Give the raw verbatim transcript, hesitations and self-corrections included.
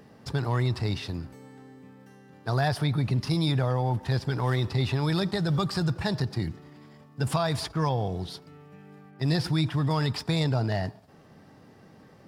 Testament orientation. Now, last week we continued our Old Testament orientation, and we looked at the books of the Pentateuch, the five scrolls. And this week we're going to expand on that.